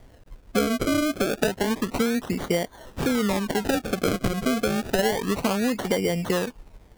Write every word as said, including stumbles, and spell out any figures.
连天结合整体区域曲线，是一门不被可被环境中所有遗传物质的研究。